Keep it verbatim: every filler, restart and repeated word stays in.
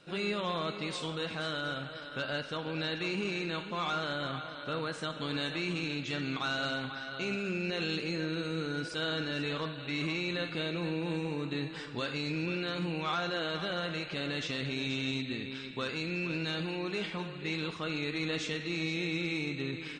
فالمغيرات صبحا فأثرن به نقعا فوسطن به جمعا إن الإنسان لربه لكنود وإنه على ذلك لشهيد وإنه لحب الخير لشديد